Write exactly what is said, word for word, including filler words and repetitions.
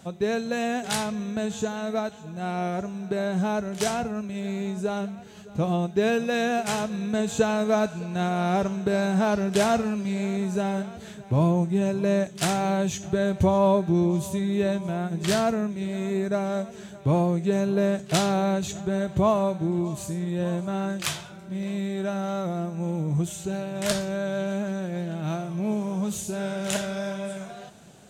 دلم شود نرم به هر گرمی زن، تا دلم شود نرم به هر گرمی زن. با گل اشک به پابوسی مهجر میرم، با گل اشک به پابوسی من میرم. امو حسین، امو حسین.